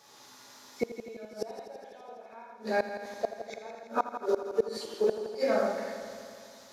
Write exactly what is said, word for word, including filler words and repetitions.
Sie sehen das Werkzeugstau der Hafenseite, das der Streifen abwirft bis oder Irak.